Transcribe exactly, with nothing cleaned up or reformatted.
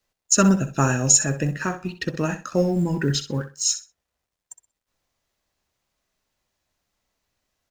Some of the files have been copied to Black Hole Motorsports.